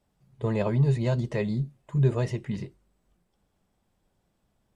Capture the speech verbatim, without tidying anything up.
Dans les ruineuses guerres d'Italie, tout devrait s'épuiser.